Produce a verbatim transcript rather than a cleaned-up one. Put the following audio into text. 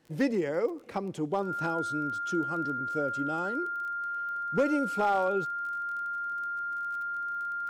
Video, come to one thousand two hundred thirty-nine. Wedding flowers,